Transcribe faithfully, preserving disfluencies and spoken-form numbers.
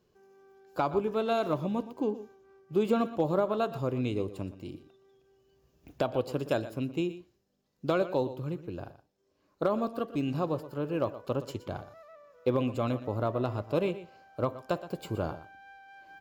କାବୁଲିବାଲା ରହମତକୁ ଦୁଇ ଜଣ ପହରାବାଲା ଧରି ନେଇଯାଉଛନ୍ତି। ତା ପଛରେ ଚାଲିଛନ୍ତି ଦଳେ କୌତୂହଳୀ ପିଲା। ରହମତର ପିନ୍ଧା ବସ୍ତ୍ରରେ ରକ୍ତର ଛିଟା ଏବଂ ଜଣେ ପହରାବାଲା ହାତରେ ରକ୍ତାକ୍ତ ଛୁରା।